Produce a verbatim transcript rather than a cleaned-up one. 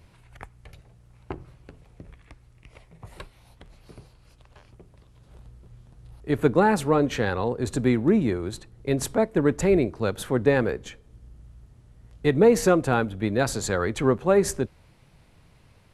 If the glass run channel is to be reused, inspect the retaining clips for damage. It may sometimes be necessary to replace the